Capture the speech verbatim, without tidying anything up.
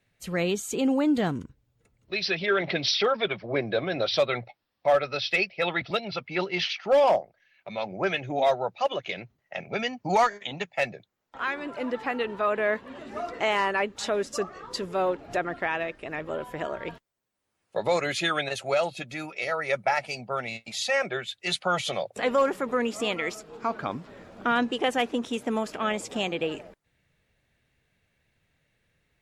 Race in Windham. Lisa, here in conservative Windham in the southern part of the state, Hillary Clinton's appeal is strong among women who are Republican and women who are independent. I'm an independent voter, and I chose to, to vote Democratic, and I voted for Hillary. For voters here in this well-to-do area, backing Bernie Sanders is personal. I voted for Bernie Sanders. How come? Um, because I think he's the most honest candidate.